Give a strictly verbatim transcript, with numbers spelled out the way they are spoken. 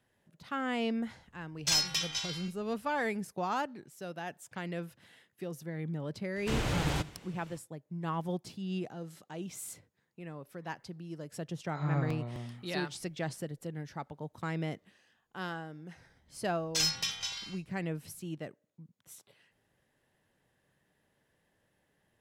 time. Um, we have the presence of a firing squad, so that's kind of feels very military. Um, we have this like novelty of ice, you know, for that to be like such a strong memory, uh, yeah. so which suggests that it's in a tropical climate. Um, so we kind of see that